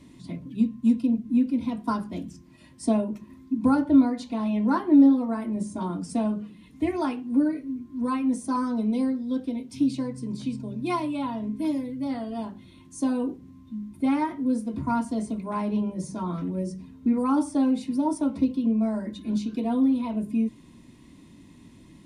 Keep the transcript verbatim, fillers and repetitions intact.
You, you, can, you can have five things. So you brought the merch guy in right in the middle of writing the song. So they're like, we're writing the song, and they're looking at T-shirts, and she's going, yeah, yeah, and da, da, da. So that was the process of writing the song. Was we were also, she was also picking merch, and she could only have a few